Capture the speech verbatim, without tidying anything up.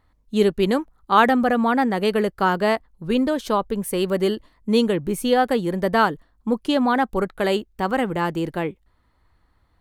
இருப்பினும், ஆடம்பரமான நகைகளுக்காக window shopping செய்வதில் நீங்கள் பிஸியாக இருந்ததால் முக்கியமான பொருட்களைத் தவறவிடாதீர்கள்.